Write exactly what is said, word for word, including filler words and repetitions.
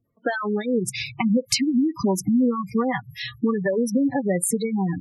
lanes and hit two vehicles coming off ramp, one of those being a red sedan.